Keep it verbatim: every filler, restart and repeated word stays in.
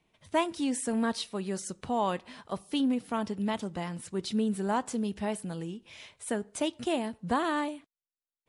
Thank you so much for your support of female-fronted metal bands, which means a lot to me personally. So take care. Bye!